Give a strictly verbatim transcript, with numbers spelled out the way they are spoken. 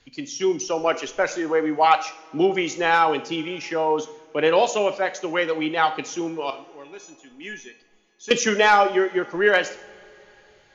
We consume so much, especially the way we watch movies now and T V shows, but it also affects the way that we now consume or listen to music. Since you now, your, your career has